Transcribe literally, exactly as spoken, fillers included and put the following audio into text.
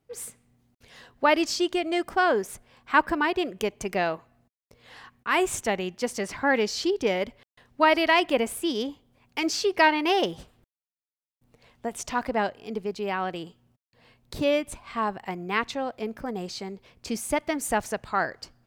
Why did she get new clothes? How come I didn't get to go? I studied just as hard as she did. Why did I get a C and she got an A? Let's talk about individuality. Kids have a natural inclination to set themselves apart